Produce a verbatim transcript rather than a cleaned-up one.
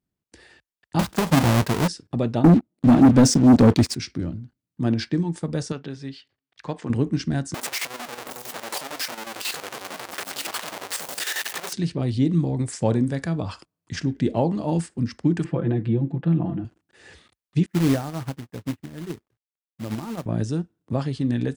acht Wochen dauerte es, aber dann war eine Besserung deutlich zu spüren. Meine Stimmung verbesserte sich, Kopf- und Rückenschmerzen verschwanden. Plötzlich war ich jeden Morgen vor dem Wecker wach. Ich schlug die Augen auf und sprühte vor Energie und guter Laune. Wie viele Jahre hatte ich das nicht mehr erlebt? Normalerweise wache ich in den letzten